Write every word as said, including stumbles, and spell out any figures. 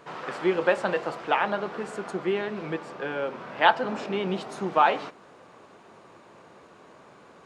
Es wäre besser, eine etwas planere Piste zu wählen, mit äh, härterem Schnee, nicht zu weich.